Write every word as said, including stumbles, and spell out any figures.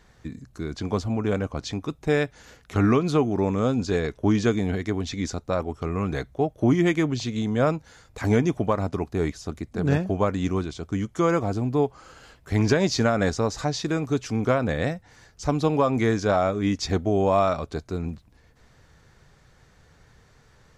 그 증권선물위원회 거친 끝에 결론적으로는 이제 고의적인 회계 분식이 있었다고 결론을 냈고 고의 회계 분식이면 당연히 고발하도록 되어 있었기 때문에 네. 고발이 이루어졌죠. 그 육 개월의 과정도 굉장히 지난해서 사실은 그 중간에 삼성 관계자의 제보와 어쨌든